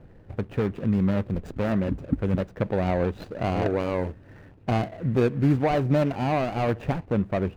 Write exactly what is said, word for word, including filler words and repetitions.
Catholic Church and the American Experiment for the next couple hours. Uh, oh, wow. Uh, the, these wise men are our chaplain, Father